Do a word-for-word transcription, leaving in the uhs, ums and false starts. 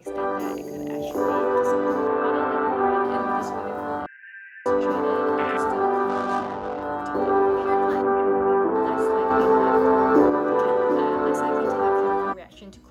extent that it could actually just auto decode, and this would include treated and still to like pure climate, less likely to have less likely to have chemical reaction to